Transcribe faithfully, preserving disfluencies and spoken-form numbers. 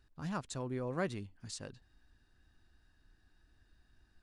I have told you already, I said.